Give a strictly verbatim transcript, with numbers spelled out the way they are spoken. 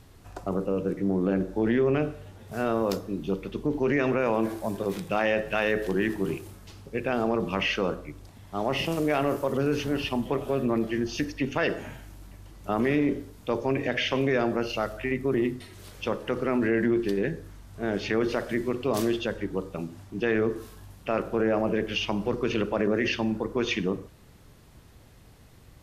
আমরা তাদেরকে মূল্যায়ন করিও না। যতটুকু করি আমরা অন্তত দায়ে দায়ে পড়েই করি, এটা আমার ভাষ্য আর কি। আমার সঙ্গে আনোয়ার পারভেজের সঙ্গে সম্পর্ক নাইনটিন সিক্সটি ফাইভ। আমি তখন একসঙ্গে আমরা চাকরি করি চট্টগ্রাম রেডিওতে, সেও চাকরি করতো, আমিও চাকরি করতাম। যাই হোক, তারপরে আমাদের একটা সম্পর্ক ছিল, পারিবারিক সম্পর্ক ছিল।